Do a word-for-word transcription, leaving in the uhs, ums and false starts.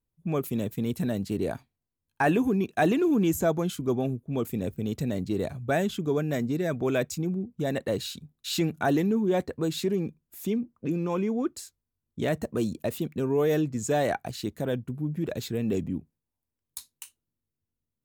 hukumar fina-finai ta Najeriya. Ali Nuhu ne sabon shugaban hukumar fina-finai ta Najeriya bayan shugaban Najeriya Bola Tinubu ya naɗa shi. Shin Ali Nuhu ya taɓa shirin fim ɗin Nollywood? Ya taɓa yi a fim ɗin Royal Desire a shekarar dubu biyu da ashirin da biyu.